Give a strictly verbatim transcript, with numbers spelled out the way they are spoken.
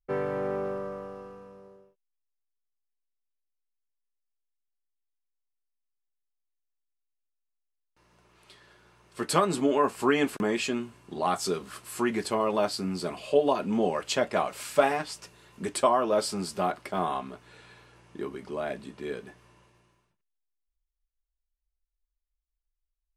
For tons more free information, lots of free guitar lessons, and a whole lot more, check out fast guitar lessons dot com. You'll be glad you did.